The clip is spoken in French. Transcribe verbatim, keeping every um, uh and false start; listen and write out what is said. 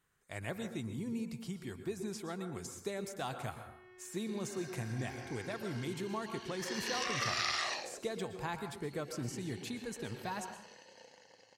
and everything you need to keep your business running with Stamps dot com. Seamlessly connect with every major marketplace and shopping cart. Schedule package pickups and see your cheapest and fast...